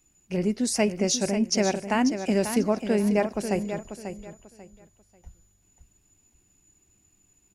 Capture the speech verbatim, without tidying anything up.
Gelditu zaitez oraintxe bertan edo zigortu egin beharko zaitu.